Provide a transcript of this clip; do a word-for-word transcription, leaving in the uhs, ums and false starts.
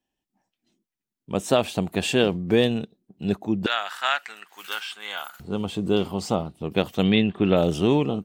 מצב שאתה מקשר בין נקודה אחת לנקודה שנייה. זה מה שדרך עושה. אתה לוקח את המין נקודה הזו